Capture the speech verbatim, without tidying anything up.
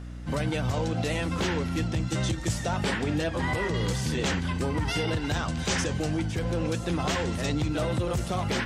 Bring your whole damn crew if you think that you can stop it. We never bullshit when we chillin' out, except when we trippin' with them hoes. And you know what I'm talking